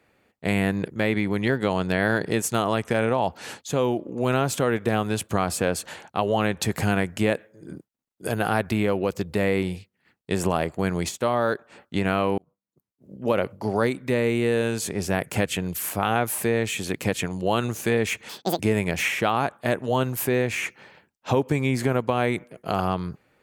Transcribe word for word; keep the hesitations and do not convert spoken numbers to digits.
And maybe when you're going there, it's not like that at all. So when I started down this process, I wanted to kind of get an idea what the day is like when we start, you know, what a great day is. Is that catching five fish? Is it catching one fish? Is it getting a shot at one fish, hoping he's going to bite? Um,